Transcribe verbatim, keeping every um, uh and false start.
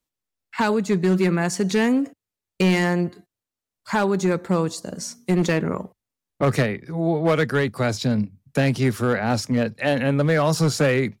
how would you build your messaging, and how would you approach this in general? Okay, what a great question. Thank you for asking it. And, and let me also say,